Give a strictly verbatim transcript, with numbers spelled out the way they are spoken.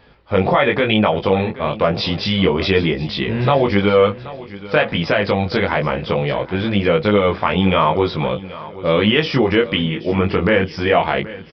很快的跟你脑中呃短期记忆有一些连接。嗯、那我觉得在比赛中这个还蛮重要，就是你的这个反应啊或者什么，呃，也许我觉得比我们准备的资料还